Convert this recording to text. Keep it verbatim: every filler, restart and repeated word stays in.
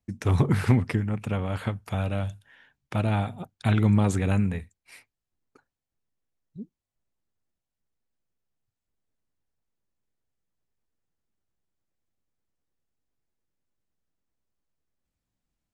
y todo, como que uno trabaja para, para algo más grande.